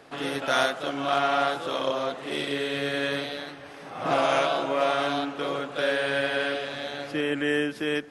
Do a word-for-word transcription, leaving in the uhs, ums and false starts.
ทิตัสมาโสทิภะวันตุเตสิริสิ